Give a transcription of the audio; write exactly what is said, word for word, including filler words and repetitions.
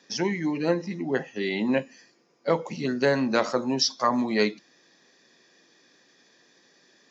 yuran tilwiḥin akk yellan daxel n useqqamu-agi.